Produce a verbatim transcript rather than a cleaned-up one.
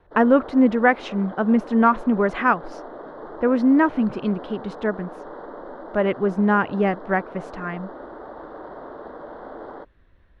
I looked in the direction of Mister Nosnibor's house. There was nothing to indicate disturbance, but it was not yet breakfast time.